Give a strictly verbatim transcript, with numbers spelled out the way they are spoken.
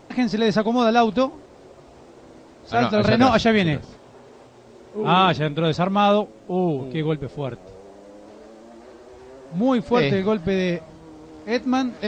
La gente se le desacomoda el auto. Salta ah, no, el Renault, allá viene. Uh. Ah, ya entró desarmado. Uh, uh, qué golpe fuerte. Muy fuerte eh. el golpe de Edman.